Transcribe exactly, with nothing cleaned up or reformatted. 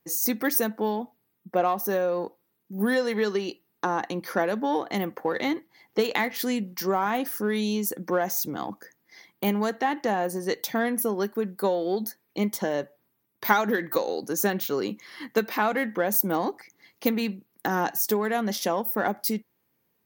super simple, but also really, really uh, incredible and important. They actually dry freeze breast milk. And what that does is it turns the liquid gold into powdered gold, essentially. The powdered breast milk can be uh, stored on the shelf for up to